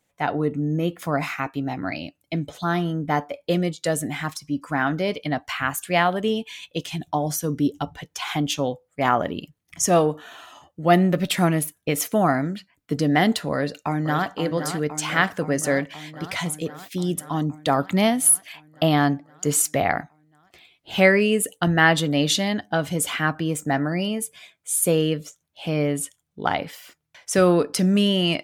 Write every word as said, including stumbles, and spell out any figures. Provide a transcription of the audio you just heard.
that would make for a happy memory, implying that the image doesn't have to be grounded in a past reality. It can also be a potential reality. So when the Patronus is formed, the Dementors are not able not, to attack not, the wizard not, because not, it feeds not, on not, darkness not, and despair. Harry's imagination of his happiest memories saves his life. So to me,